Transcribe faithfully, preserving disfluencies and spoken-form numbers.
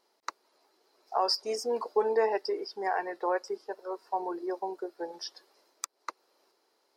Aus diesem Grunde hätte ich mir eine deutlichere Formulierung gewünscht.